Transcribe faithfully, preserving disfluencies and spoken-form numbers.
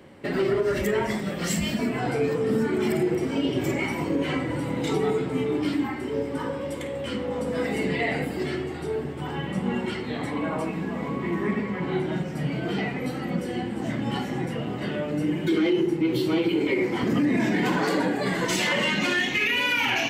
Smile, big smile.